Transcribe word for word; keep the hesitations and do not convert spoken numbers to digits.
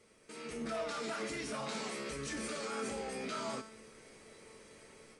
Dans la partisans, tu feras mon nom.